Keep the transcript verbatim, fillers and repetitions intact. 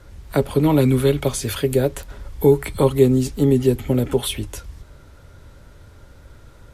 Apprenant la nouvelle par ses frégates, Hawke organise immédiatement la poursuite.